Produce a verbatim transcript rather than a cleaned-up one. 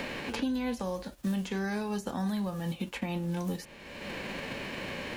eighteen years old, Majuro was the only woman who trained in elusiveness.